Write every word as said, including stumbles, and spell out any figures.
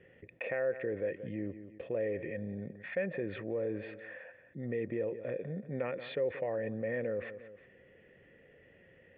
character that you played in Fences was maybe a, a, not so far in manner